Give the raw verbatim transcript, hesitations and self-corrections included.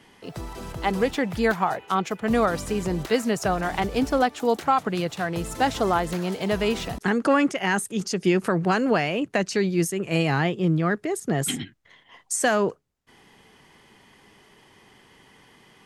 And Richard Gearhart, entrepreneur, seasoned business owner, and intellectual property attorney specializing in innovation. I'm going to ask each of you for one way that you're using A I in your business. So